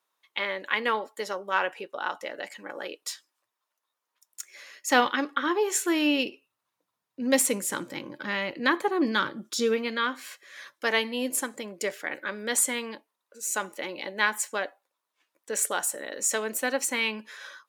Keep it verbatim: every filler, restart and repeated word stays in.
And I know there's a lot of people out there that can relate. So I'm obviously missing something. I, not that I'm not doing enough, but I need something different. I'm missing something, and that's what this lesson is. So instead of saying,